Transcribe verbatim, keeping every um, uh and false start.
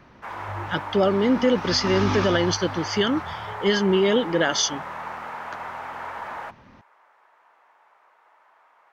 Actualmente el presidente de la institución es Miguel Grasso.